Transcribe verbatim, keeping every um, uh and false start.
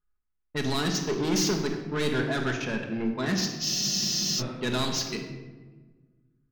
It lies to the east of the crater Evershed and west of Jablonski.